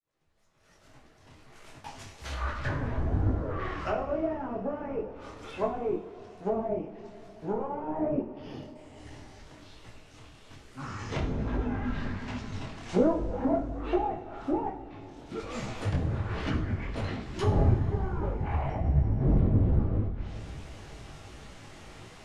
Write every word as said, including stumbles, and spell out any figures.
Oh yeah, right, right, right, right. Well, what, what, what?